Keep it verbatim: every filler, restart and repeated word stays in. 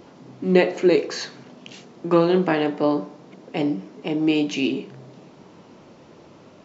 Netflix Golden Pineapple and M A G